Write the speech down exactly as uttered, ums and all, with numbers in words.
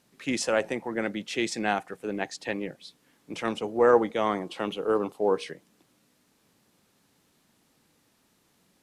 piece that I think we're going to be chasing after for the next ten years in terms of where are we going in terms of urban forestry.